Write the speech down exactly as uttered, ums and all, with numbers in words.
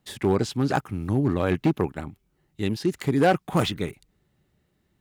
Stores منٛز اکھ نوٚو لایلٹی پروگرام ییٚمہ سۭتۍ خریدار خۄش گٔیۍ۔